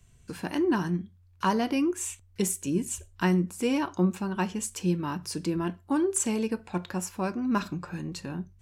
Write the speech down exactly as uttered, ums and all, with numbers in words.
zu verändern. Allerdings ist dies ein sehr umfangreiches Thema, zu dem man unzählige Podcast-Folgen machen könnte.